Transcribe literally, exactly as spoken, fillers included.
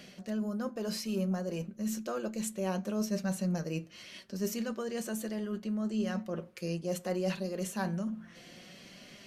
de alguno, pero sí en Madrid. Es todo lo que es teatros es más en Madrid. Entonces sí lo podrías hacer el último día porque ya estarías regresando.